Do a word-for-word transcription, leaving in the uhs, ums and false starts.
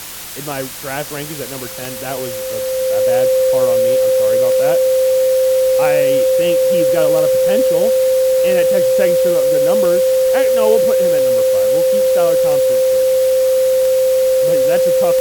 in my draft rankings at number ten. That was a, a bad part on me. I'm sorry about that. I think he's got a lot of potential, and at Texas Tech, he showed up good numbers. I, no, we'll put him at number five. We'll keep Skylar Thompson first. But that's a tough